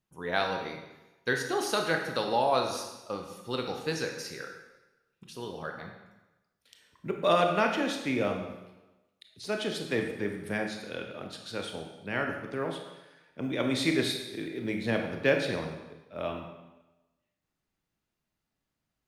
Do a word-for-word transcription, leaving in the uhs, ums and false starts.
reality, they're still subject to the laws of political physics here, which is a little heartening. N- Uh, not just the um, it's not just that they've they've advanced an unsuccessful narrative, but they're also, and we and we see this in the example of the debt ceiling. Um,